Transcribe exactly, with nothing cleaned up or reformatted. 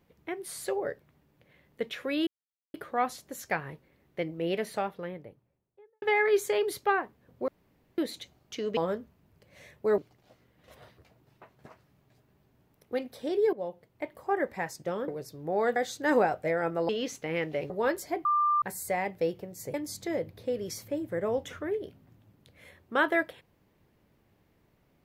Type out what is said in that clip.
and soared. The tree crossed the sky, then made a soft landing in the very same spot where it used to be on. Where when Katie awoke at quarter past dawn, there was more fresh snow out there on the lawn standing. Once had a sad vacancy, and stood Katie's favorite old tree. Mother